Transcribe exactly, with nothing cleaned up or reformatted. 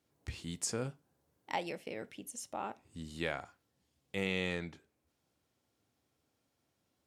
pizza. At your favorite pizza spot? Yeah. And